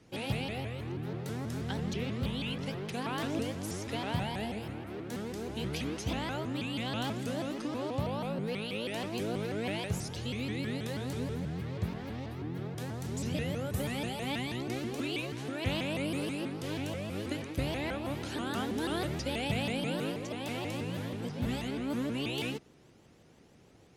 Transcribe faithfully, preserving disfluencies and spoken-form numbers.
Underneath the carpet sky, you can tell me of the glory of your rescue. Till then we pray that there will come a day that when we